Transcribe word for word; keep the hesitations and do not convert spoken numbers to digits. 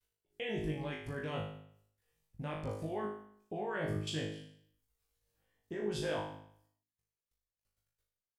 anything like Verdun. Not before or ever since. It was hell.